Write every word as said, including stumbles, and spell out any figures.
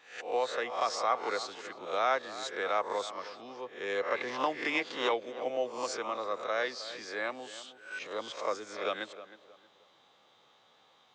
possa aí passar por essas dificuldades, esperar a próxima chuva, é, para que a gente não tenha que, como algumas semanas atrás fizemos, tivemos que fazer desligamentos